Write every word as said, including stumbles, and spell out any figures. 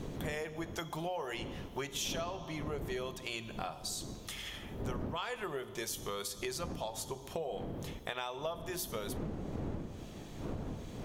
compared with the glory which shall be revealed in us. The writer of this verse is Apostle Paul, and I love this verse.